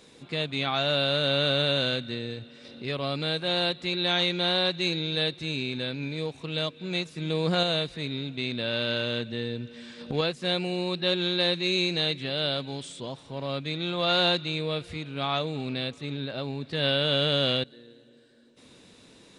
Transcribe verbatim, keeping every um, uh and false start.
كبعاد إرم ذات العماد التي لم يخلق مثلها في البلاد وثمود الذين جابوا الصخر بالواد وفرعون ذي الأوتاد